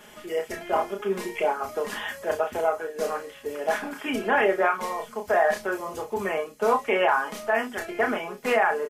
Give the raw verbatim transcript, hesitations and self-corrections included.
È senz'altro più indicato per la serata di domani sera. Sì, noi abbiamo scoperto in un documento che Einstein praticamente alle